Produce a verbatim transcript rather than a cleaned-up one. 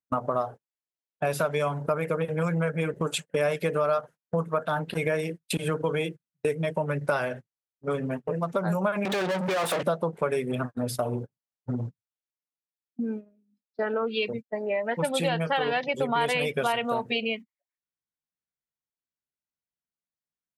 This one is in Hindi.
ना पड़ा। ऐसा भी हम कभी-कभी न्यूज़ में भी कुछ एआई के द्वारा ऊट-पटांग की गई चीज़ों को भी देखने को मिलता है न्यूज़ में। तो मतलब ह्यूमन इंटेलिजेंस की आवश्यकता तो पड़ेगी हमेशा ही। हुँ। हुँ, चलो ये भी सही है। वैसे उस मुझे चीज़ में अच्छा तो लगा कि रिप्लेस तुम्हारे नहीं इस कर बारे में सकता। ओपिनियन